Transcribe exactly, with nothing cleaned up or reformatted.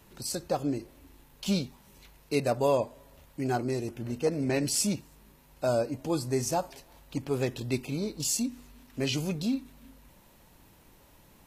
cette armée, qui est d'abord une armée républicaine, même si euh, il pose des actes qui peuvent être décriés ici, mais je vous dis,